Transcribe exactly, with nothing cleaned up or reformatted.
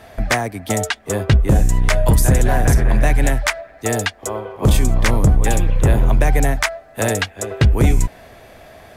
I'm back again, yeah, yeah. Oh, say less, I'm back in that, yeah. What you doing, yeah, yeah. I'm back in that, hey, where you?